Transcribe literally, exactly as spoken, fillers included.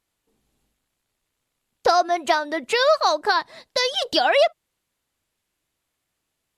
它们长得真好看，但一点儿也